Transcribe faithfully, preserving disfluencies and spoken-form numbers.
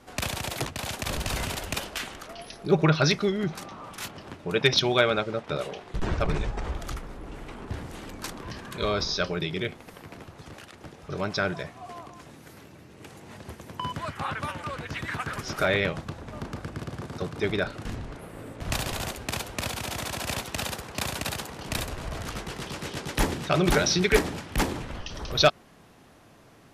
でもこれ弾く。これで障害はなくなっただろう。多分ね。よーし、じゃあこれでいける。これワンチャンあるで。使えよ。とっておきだ。頼むから死んでくれ。よっしゃ。